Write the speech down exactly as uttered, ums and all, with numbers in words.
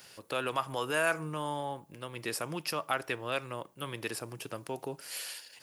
todo lo más moderno no me interesa mucho. Arte moderno no me interesa mucho tampoco.